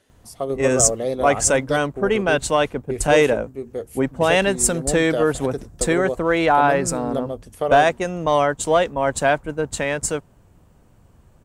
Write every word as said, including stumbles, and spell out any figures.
is, like I say, grown pretty much like a potato. We planted some tubers with two or three eyes on them back in March, late March, after the chance of